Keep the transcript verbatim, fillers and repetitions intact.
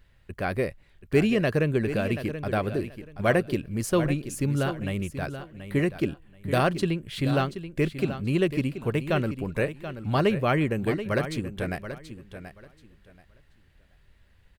க்காக பெரிய நகரங்களுக்கு அருகில், அதாவது வடக்கில் மிசௌரி, சிம்லா, நைனிடால், கிழக்கில் டார்ஜிலிங், ஷில்லாங், தெற்கில் நீலகிரி, கொடைக்கானல் போன்ற மலை வாழிடங்கள் வளர்ச்சியுற்றன.